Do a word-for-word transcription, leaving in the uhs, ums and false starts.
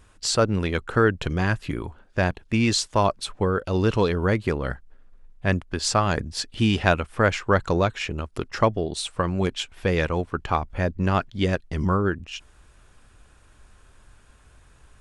suddenly occurred to Matthew that these thoughts were a little irregular, and besides, he had a fresh recollection of the troubles from which Fayette Overtop had not yet emerged.